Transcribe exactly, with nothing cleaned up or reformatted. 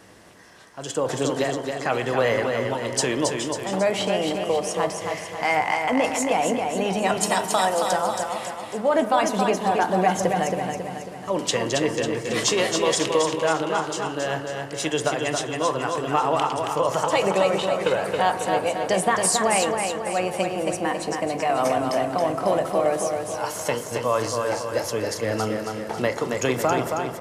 I just hope he doesn't get, get carried away and want it too much. And Roisin, of course, had uh, a mixed game leading up to that final dart. What advice would you give her about the rest of her game? I wouldn't change anything. She ain't the most important down the match, and uh, if she does that again, she'll be more than happy no matter what happens before that. Take the glory shot. Correct. Absolutely. Does that sway the way you're thinking this match is going to go, I wonder? Go on, call it for us. I think the boys uh, get through this game and make up the dream final.